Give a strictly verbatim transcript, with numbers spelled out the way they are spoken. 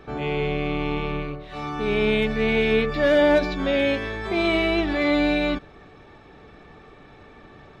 me, in me, just me.